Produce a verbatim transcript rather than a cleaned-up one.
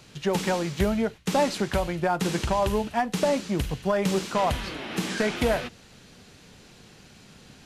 Joe Kelly Junior Thanks for coming down to the car room, and thank you for playing with cars. Take care.